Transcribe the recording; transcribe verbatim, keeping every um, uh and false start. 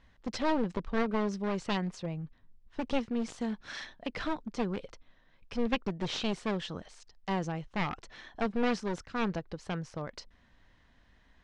the tone of the poor girl's voice answering, "Forgive me, sir, I can't do it," convicted the she-socialist, as I thought, of merciless conduct of some sort.